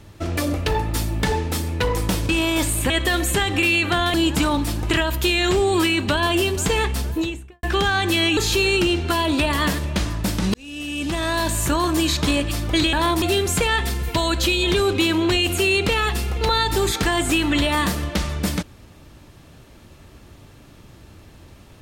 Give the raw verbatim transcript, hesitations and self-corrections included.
Летом согрева идем, травке улыбаемся, низко кланяющие поля. Мы на солнышке лямаемся, очень любим мы тебя, матушка земля.